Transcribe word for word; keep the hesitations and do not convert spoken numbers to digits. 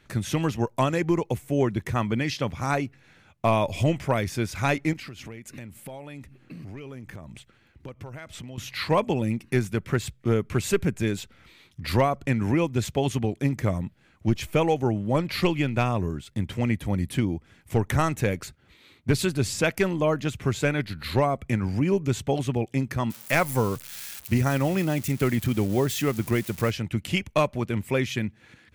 consumers were unable to afford the combination of high uh, home prices, high interest rates, and falling real incomes. But perhaps most troubling is the pres- uh, precipitous drop in real disposable income, which fell over one trillion dollars in twenty twenty-two. For context, this is the second largest percentage drop in real disposable income ever, behind only nineteen thirty-two, the worst year of the Great Depression. To keep up with inflation,